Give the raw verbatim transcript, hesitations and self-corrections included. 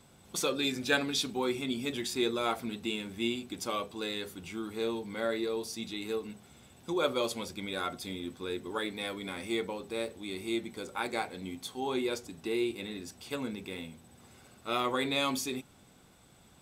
What's up, ladies and gentlemen? It's your boy Henny Hendrix here, live from the D M V, guitar player for Drew Hill, Mario, C J Hilton, whoever else wants to give me the opportunity to play. But right now, we're not here about that. We are here because I got a new toy yesterday, and it is killing the game. Uh, right now, I'm sitting